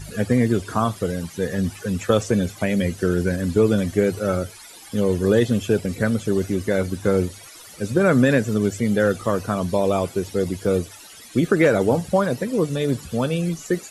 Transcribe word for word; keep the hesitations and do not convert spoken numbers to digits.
I think it's just confidence and, and trusting his playmakers and, and building a good, uh, you know, relationship and chemistry with these guys, because it's been a minute since we've seen Derek Carr kind of ball out this way, because we forget at one point, I think it was maybe twenty sixteen,